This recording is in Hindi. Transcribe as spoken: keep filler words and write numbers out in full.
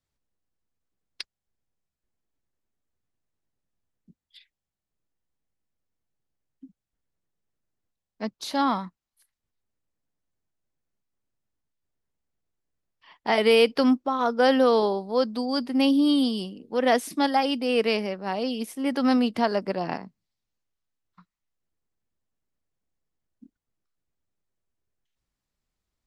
अच्छा। अरे तुम पागल हो। वो दूध नहीं, वो रसमलाई दे रहे हैं भाई, इसलिए तुम्हें मीठा लग रहा है।